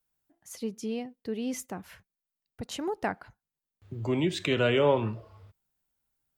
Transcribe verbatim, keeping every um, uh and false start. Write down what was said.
среди туристов. Почему так? Гунивский район